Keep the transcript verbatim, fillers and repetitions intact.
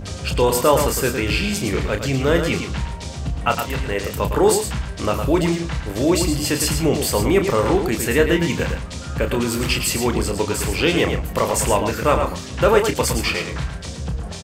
что остался с этой жизнью один на один? Ответ на этот вопрос находим в восемьдесят седьмом псалме пророка и царя Давида, который звучит сегодня за богослужением в православных храмах. Давайте послушаем.